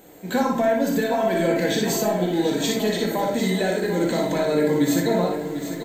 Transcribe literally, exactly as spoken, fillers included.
Kampanyamız devam ediyor arkadaşlar İstanbullular için. Keşke farklı illerde de böyle kampanyalar yapabilsek ama